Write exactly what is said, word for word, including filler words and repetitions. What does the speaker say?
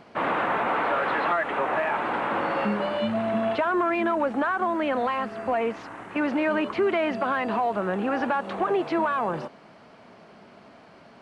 So it's just hard to go past. John Marino was not only in last place, he was nearly two days behind Haldeman. He was about twenty-two hours.